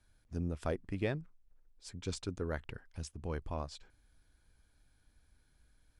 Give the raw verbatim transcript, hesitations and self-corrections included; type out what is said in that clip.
Then the fight began? Suggested the rector as the boy paused.